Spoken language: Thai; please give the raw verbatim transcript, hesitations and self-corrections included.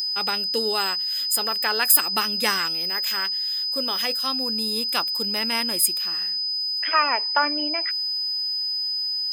บางตัวสำหรับการรักษาบางอย่างเนี่ยนะคะคุณหมอให้ข้อมูลนี้กับคุณแม่ๆหน่อยสิคะค่ะตอนนี้นะคะ